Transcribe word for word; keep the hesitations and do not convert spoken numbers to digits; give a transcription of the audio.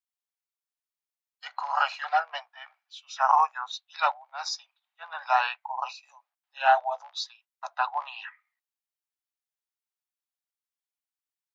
Ecorregionalmente, sus arroyos y lagunas se incluyen en la ecorregión de agua dulce Patagonia.